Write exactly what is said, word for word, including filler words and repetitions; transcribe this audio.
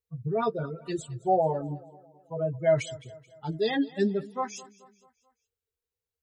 a brother is born for adversity. And then in the first